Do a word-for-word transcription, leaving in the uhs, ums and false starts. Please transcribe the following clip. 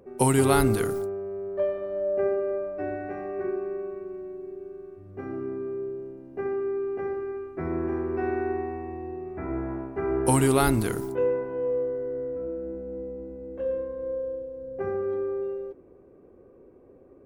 Audiollander. Audiollander.